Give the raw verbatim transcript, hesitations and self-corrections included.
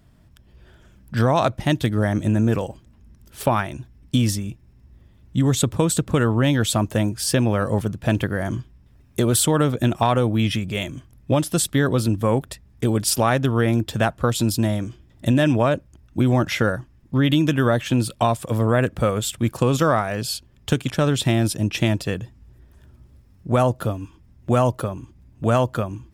Draw a pentagram in the middle. Fine. Easy. You were supposed to put a ring or something similar over the pentagram. It was sort of an auto-Ouija game. Once the spirit was invoked, it would slide the ring to that person's name. And then what? We weren't sure. Reading the directions off of a Reddit post, we closed our eyes, took each other's hands, and chanted, "Welcome, welcome, welcome."